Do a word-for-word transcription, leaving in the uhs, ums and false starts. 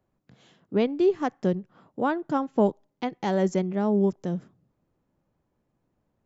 Wendy Hutton Wan Kam Fook and Alexander Wolters